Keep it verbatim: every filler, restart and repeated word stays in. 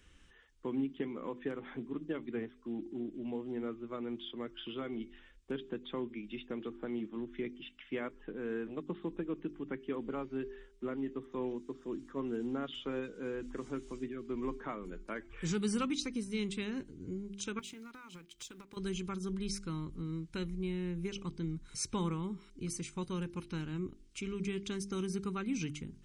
pomnikiem ofiar Grudnia w Gdańsku, umownie nazywanym Trzema Krzyżami, też te czołgi, gdzieś tam czasami w lufie jakiś kwiat, no to są tego typu takie obrazy, dla mnie to są, to są ikony nasze, trochę powiedziałbym lokalne, tak? Żeby zrobić takie zdjęcie, trzeba się narażać, trzeba podejść bardzo blisko. Pewnie wiesz o tym sporo, jesteś fotoreporterem, ci ludzie często ryzykowali życie.